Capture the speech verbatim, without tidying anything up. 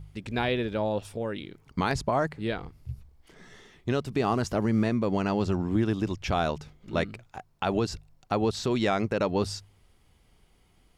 ignited it all for you? My spark? Yeah. You know, to be honest, I remember when I was a really little child. Mm. Like I, I was, I was so young that I was